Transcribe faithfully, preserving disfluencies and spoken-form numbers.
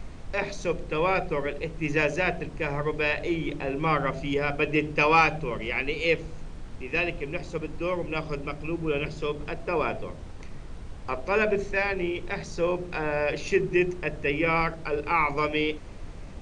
احسب تواتر الاهتزازات الكهربائية المارة فيها، بدي التواتر يعني اف، لذلك بنحسب الدور وبناخذ مقلوب ولنحسب التواتر. الطلب الثاني احسب شدة التيار الأعظمي